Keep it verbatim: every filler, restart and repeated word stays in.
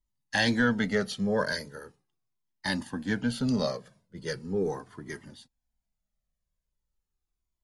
Anger begets more anger, and forgiveness and love beget more forgiveness.